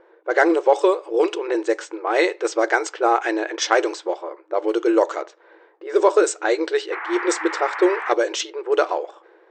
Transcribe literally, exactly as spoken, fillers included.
Vergangene Woche, rund um den sechsten Mai, das war ganz klar eine Entscheidungswoche. Da wurde gelockert. Diese Woche ist eigentlich Ergebnisbetrachtung, aber entschieden wurde auch.